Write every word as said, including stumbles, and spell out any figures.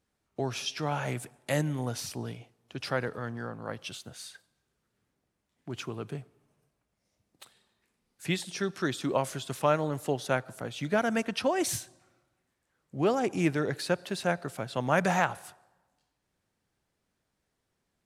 or strive endlessly to try to earn your own righteousness? Which will it be? If he's the true priest who offers the final and full sacrifice, you got to make a choice. Will I either accept his sacrifice on my behalf